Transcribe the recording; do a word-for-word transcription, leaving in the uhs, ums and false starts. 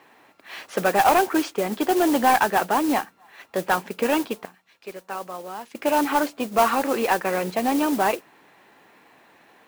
Sebagai orang Kristian, kita mendengar agak banyak tentang fikiran kita. Kita tahu bahawa fikiran harus dibaharui agar rancangan yang baik